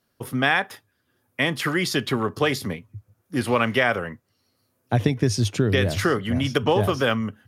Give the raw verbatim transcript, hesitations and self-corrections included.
Matt and Teresa to replace me, is what I'm gathering. I think this is true. It's yes, true. You yes, need the both yes. of them